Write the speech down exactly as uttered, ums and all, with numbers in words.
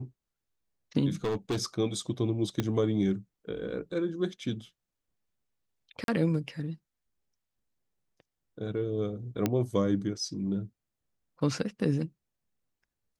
e sim. ficava pescando, escutando música de marinheiro. É, era divertido. Caramba, cara. Era, era uma vibe, assim, né? Com certeza.